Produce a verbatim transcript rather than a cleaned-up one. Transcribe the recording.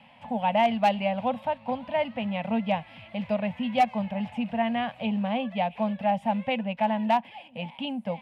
Jugará el Valdealgorfa contra el Peñarroya, el Torrecilla contra el Chiprana, el Maella contra Samper de Calanda, el Quinto